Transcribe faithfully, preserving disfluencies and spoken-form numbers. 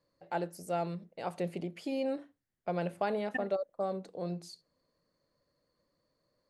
alle zusammen auf den Philippinen, weil meine Freundin ja von dort kommt und